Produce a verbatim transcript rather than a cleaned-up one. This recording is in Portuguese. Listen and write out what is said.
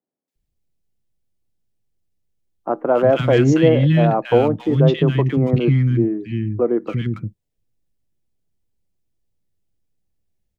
Atravessa a Atravessa ilha, a ilha, é a ponte, é a ponte daí tem um pouquinho ainda de de Floripa. Floripa.